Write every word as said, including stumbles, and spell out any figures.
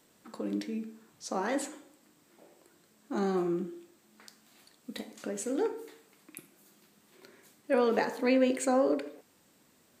according to size. Um, we'll take a closer look. They're all about three weeks old.